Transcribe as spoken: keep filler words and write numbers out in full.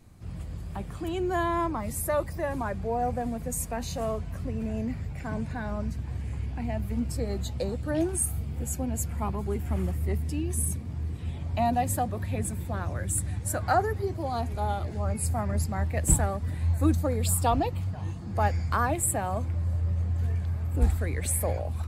I clean them, I soak them, I boil them with a special cleaning compound. I have vintage aprons. This one is probably from the fifties. And I sell bouquets of flowers. So other people at the Lawrence Farmers Market sell food for your stomach, but I sell food for your soul.